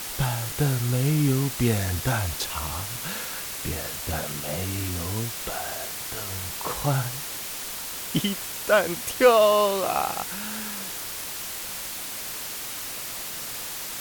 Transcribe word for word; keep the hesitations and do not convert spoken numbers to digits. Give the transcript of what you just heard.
淡淡没有扁担长，扁担没有板凳宽，一担挑啊。